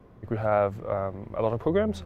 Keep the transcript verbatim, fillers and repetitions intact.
We have um, a lot of programs.